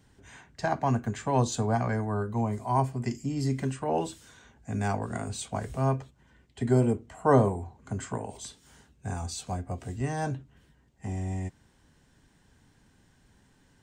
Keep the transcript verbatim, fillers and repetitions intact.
Tap on the controls so that way we're going off of the easy controls. And now we're going to swipe up to go to Pro controls. Now swipe up again and